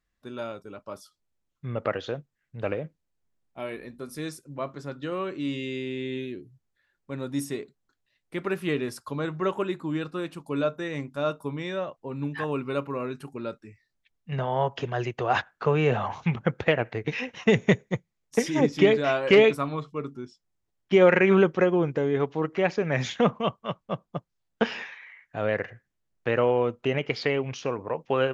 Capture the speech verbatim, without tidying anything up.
te la, te la paso. Me parece. Dale. A ver, entonces voy a empezar yo y bueno, dice, ¿qué prefieres? ¿Comer brócoli cubierto de chocolate en cada comida o nunca volver a probar el chocolate? No, qué maldito asco, viejo. Espérate. Sí, sí, o Qué, sea, qué, empezamos fuertes. qué horrible pregunta, viejo. ¿Por qué hacen eso? A ver, pero tiene que ser un solo bro. Puede,